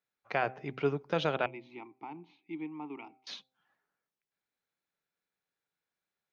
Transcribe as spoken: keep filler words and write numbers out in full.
Mercat i productes agraris llampants i ben madurats.